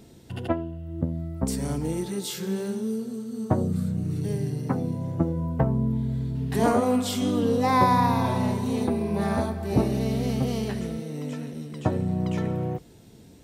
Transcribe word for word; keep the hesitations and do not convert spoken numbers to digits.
Tell me the truth, yeah. Don't you lie in my bed.